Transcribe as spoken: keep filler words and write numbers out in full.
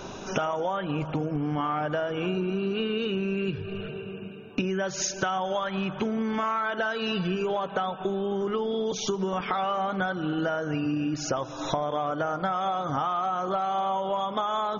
استويتم عليه إذا استويتم عليه وتقولوا سبحان الذي سخر لنا هذا وما